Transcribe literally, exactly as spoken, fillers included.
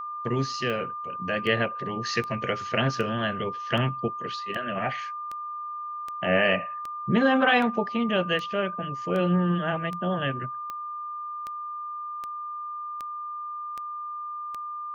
Prússia, da Guerra Prússia contra a França, eu não lembro, franco-prussiano, eu acho. É. Me lembra aí um pouquinho da, da história, como foi, eu não, realmente não lembro.